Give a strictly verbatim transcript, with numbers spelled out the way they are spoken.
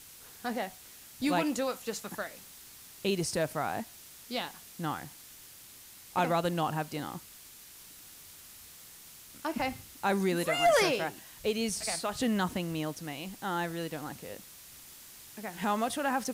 Okay. You like, wouldn't do it just for free? Eat a stir fry? Yeah. No. Okay. I'd rather not have dinner. Okay. I really don't really? like stir fry. It is okay. such a nothing meal to me. Uh, I really don't like it. Okay. How much would I have to